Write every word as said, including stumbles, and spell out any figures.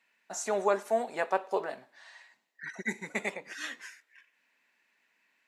Si on voit le fond, il n'y a pas de problème.